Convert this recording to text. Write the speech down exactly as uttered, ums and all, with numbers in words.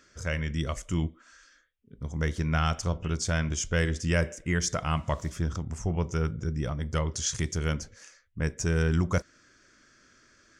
Degene die af en toe nog een beetje natrappen, dat zijn de spelers die jij het eerste aanpakt. Ik vind bijvoorbeeld de, de, die anekdote schitterend met uh, Luka